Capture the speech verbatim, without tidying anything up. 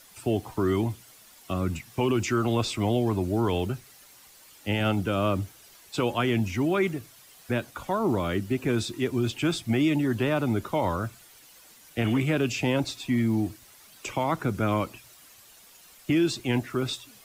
full crew, uh, photojournalists from all over the world. And uh, so I enjoyed that car ride because it was just me and your dad in the car, and we had a chance to talk about his interest